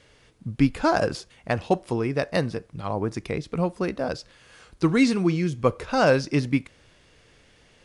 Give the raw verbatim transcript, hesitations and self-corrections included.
Because, and hopefully that ends it. Not always the case, but hopefully it does. The reason we use because is because